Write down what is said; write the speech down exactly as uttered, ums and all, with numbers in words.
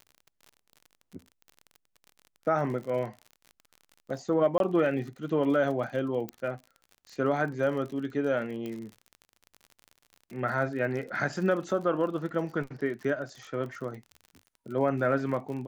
فاهمك اه. بس هو برضه يعني فكرته والله هو حلوة وبتاع. بس الواحد زي ما تقولي كده يعني، ما حس... يعني حسيت انها بتصدر برضه فكرة ممكن ت- تيأس الشباب شوية، اللي هو انا لازم اكون